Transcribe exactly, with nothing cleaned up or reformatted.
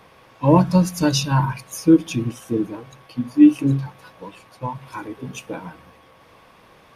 Овоотоос цаашаа арц суурь чиглэлийн зам хэвлэлгүй татах бололцоо харагдаж байгаа юм.